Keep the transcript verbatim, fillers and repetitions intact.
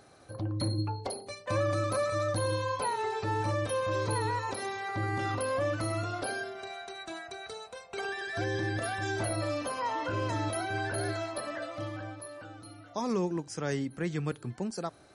អស់លោកលោកស្រីប្រិយមិត្តកំពុងស្ដាប់